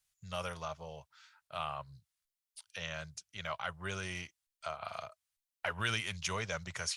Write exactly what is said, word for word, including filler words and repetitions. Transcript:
another level. Um, and, you know, I really, uh, I really enjoy them because